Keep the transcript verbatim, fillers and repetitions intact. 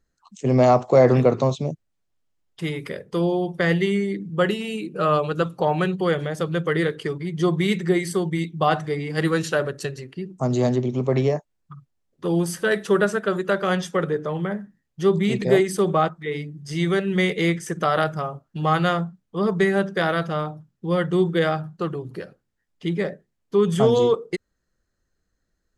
फिर मैं आपको ऐड ऑन करता हूँ उसमें। ठीक है, तो पहली बड़ी अ, मतलब कॉमन पोएम है, सबने पढ़ी रखी होगी, जो बीत गई सो बी, बात गई, हरिवंश राय बच्चन जी की। हाँ जी हाँ जी, बिल्कुल बढ़िया। तो उसका एक छोटा सा कविता का अंश पढ़ देता हूं मैं। जो बीत ठीक है। गई सो बात गई, जीवन में एक सितारा था, माना वह बेहद प्यारा था, वह डूब गया तो डूब गया। ठीक है। तो जो हाँ जी।